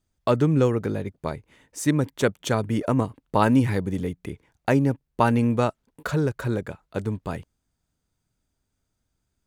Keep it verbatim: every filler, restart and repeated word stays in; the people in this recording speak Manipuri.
ꯑꯗꯨꯝ ꯂꯧꯔꯒ ꯂꯥꯏꯔꯤꯛ ꯄꯥꯏ ꯁꯤꯃ ꯆꯞ ꯆꯥꯕꯤ ꯑꯃ ꯄꯥꯅꯤ ꯍꯥꯏꯕꯗꯤ ꯂꯩꯇꯦ ꯑꯩꯅ ꯄꯥꯅꯤꯡꯕ ꯈꯜꯂ ꯈꯜꯂꯒ ꯑꯗꯨꯝ ꯄꯥꯏ꯫